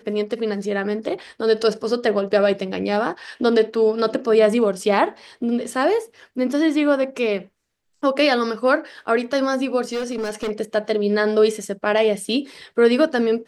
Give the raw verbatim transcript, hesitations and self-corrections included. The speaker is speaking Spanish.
independiente financieramente, donde tu esposo te golpeaba y te engañaba, donde tú no te podías divorciar, donde, ¿sabes? Entonces digo de que, ok, a lo mejor ahorita hay más divorcios y más gente está terminando y se separa y así, pero digo también